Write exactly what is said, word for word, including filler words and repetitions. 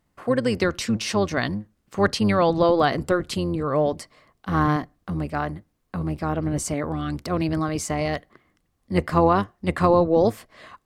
reportedly their two children, fourteen-year-old Lola and thirteen-year-old, uh, oh my God, oh my God, I'm going to say it wrong. Don't even let me say it. Nakoa, Nakoa Wolf,